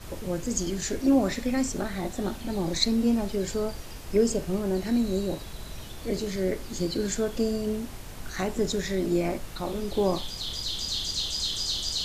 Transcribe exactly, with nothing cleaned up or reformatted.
我自己就是因为我是非常喜欢孩子嘛，那么我身边呢就是说有一些朋友呢，他们也有，呃，就是也就是说跟孩子就是也讨论过。